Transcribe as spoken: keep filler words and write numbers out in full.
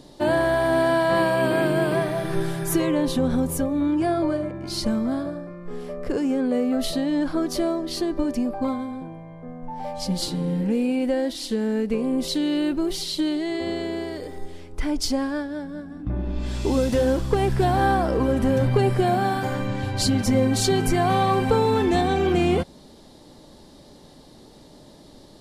虽然说好总要微笑啊，可眼泪有时候就是不听话。现实里的设定是不是太假？我的回合，我的回合，时间失调不能逆。